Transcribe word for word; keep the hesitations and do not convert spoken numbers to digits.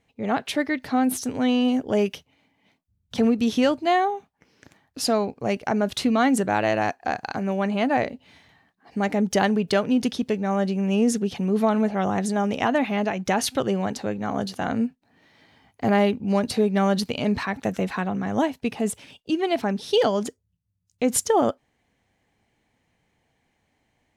You're not triggered constantly. Like, can we be healed now? So, like, I'm of two minds about it. I, I, on the one hand, I, I'm like, I'm done. We don't need to keep acknowledging these. We can move on with our lives. And on the other hand, I desperately want to acknowledge them. And I want to acknowledge the impact that they've had on my life. Because even if I'm healed, it's still